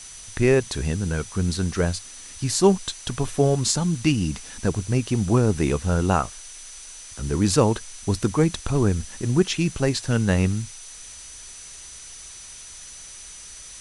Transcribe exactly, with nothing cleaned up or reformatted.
appeared to him in her crimson dress, he sought to perform some deed that would make him worthy of her love, and the result was the great poem in which he placed her name